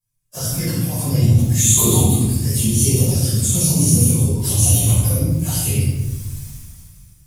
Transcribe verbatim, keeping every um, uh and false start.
Ça se fait comme trois fois gagner jusqu'au temps que tu utilises ton reste de soixante-dix-neuf euros sur safi point com. Parfait.